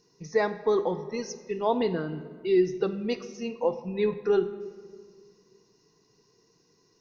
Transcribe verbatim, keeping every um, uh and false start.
Example of this phenomenon is the mixing of neutral